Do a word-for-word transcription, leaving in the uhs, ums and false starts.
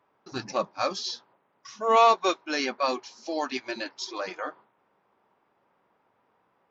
to the clubhouse, probably about forty minutes later.